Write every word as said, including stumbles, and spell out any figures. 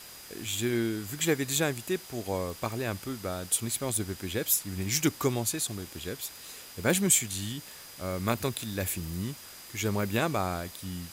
je, vu que je l'avais déjà invité pour euh, parler un peu bah, de son expérience de B P J E P S, il venait juste de commencer son B P J E P S, et bah, je me suis dit, euh, maintenant qu'il l'a fini, que j'aimerais bien bah, qu'il